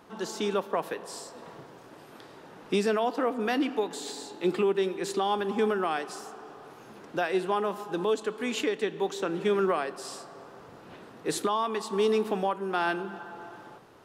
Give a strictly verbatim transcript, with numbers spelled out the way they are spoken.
The Seal of Prophets. He's an author of many books, including Islam and Human Rights. That is one of the most appreciated books on human rights. Islam, its meaning for modern man,